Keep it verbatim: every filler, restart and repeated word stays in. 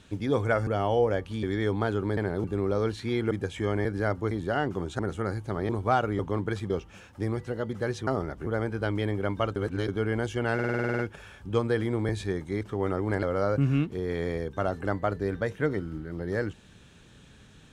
veintidós grados ahora aquí, el video mayormente en algún nublado del cielo, habitaciones, ya pues ya han comenzado las horas de esta mañana, unos barrios con precios de nuestra capital, seguramente también en gran parte del territorio nacional, donde el INUME dice que esto, bueno, alguna la verdad, uh-huh. eh, para gran parte del país, creo que el, en realidad el